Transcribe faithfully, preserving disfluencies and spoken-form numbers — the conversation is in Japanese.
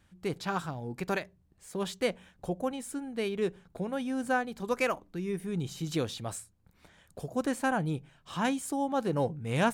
でチャーハンを受け取れ、そしてここに住んでいるこのユーザーに届けろというふうに指示をします。ここでさらに配送までの目安